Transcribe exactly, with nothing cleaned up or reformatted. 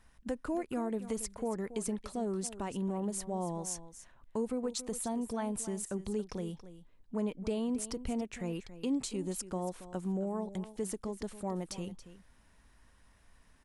The courtyard of this quarter is enclosed by enormous walls, over which the sun glances obliquely, when it deigns to penetrate into this gulf of moral and physical deformity.